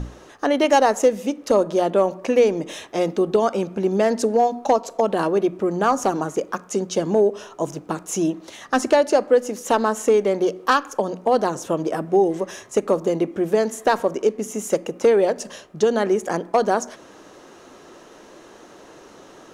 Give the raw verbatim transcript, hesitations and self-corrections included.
And they got say Victor Giadon claim and to don't implement one court order where they pronounce him as the acting chairman of the party. And security operative Sama said then they act on orders from the above, sake of then they prevent staff of the A P C secretariat, journalists and others